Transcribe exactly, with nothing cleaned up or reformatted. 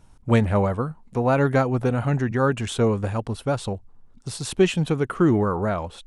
When, however, the latter got within a hundred yards or so of the helpless vessel, the suspicions of the crew were aroused.